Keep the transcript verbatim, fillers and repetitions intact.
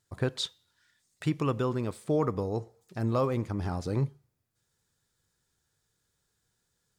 market. People are building affordable and low-income housing.